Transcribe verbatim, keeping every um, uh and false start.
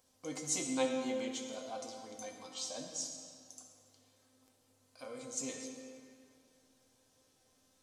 We can see the name of the image, but that doesn't really make much sense. Uh, we can see it's